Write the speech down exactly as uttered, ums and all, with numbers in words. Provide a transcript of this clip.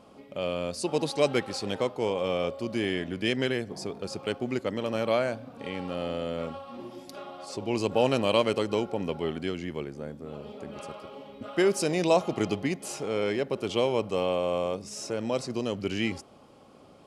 So pa to skladbe, ki so nekako tudi ljudje imeli, se pravi publika imela najraje in so bolj zabavne narave, tako da upam, da bojo ljudje uživali zdaj v tem koncertu. Pevce ni lahko pridobiti, je pa težava, da se marsikdo ne obdrži.